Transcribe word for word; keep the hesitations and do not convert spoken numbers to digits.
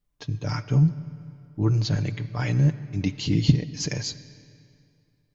Datum wurden seine Gebeine in die Kirche Ss.